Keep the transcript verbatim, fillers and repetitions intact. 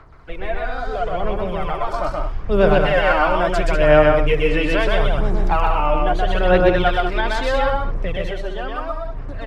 Una chica de dieciséis años a una señora de aquí de la gimnasia, Teresa se llama,